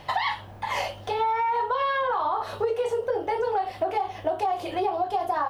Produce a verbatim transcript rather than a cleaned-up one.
แกบ้าเหรอวิแกฉันตื่นเต้นจังเลยแล้วแกแล้วแกคิดหรือยังว่าแกจะ